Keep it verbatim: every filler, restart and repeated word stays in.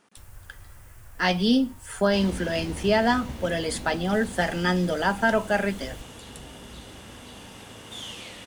Allí fue influenciada por el español Fernando Lázaro Carreter.